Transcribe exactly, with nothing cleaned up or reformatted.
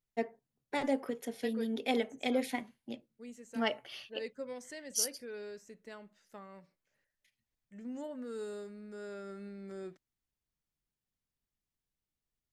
Dak pas Dakota Fanning, Dakota, Ele c'est ça. Elephant, yeah. Oui, c'est ça. Ouais. J'avais commencé, mais c'est vrai que c'était un... Enfin, l'humour me... me, me...